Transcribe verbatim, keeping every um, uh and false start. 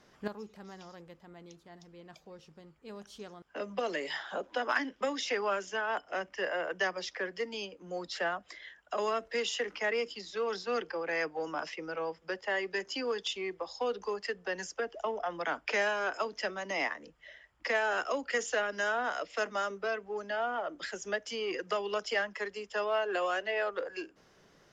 لە ڕووی تەمەنەوە ڕەنگە تەمەنێکیان هەبێ نەخۆش بن ئێوە چێڵن؟ بەڵێ طبعاً بەو شێوازە دابەشکردنی موچە ئەوە پێشلکارێکی زۆر زۆر گەورەیە بۆ مافی مرۆڤ بە تایبەتی وەچی بە خۆت گوتت بە نسبەت ئەو ئەمرە کە ئەو تەمەنە یعنی کە ئەو کەسانە فەرمانبەر بوونە خزمەتی دەوڵەتیان کردیتەوە لەوانەیە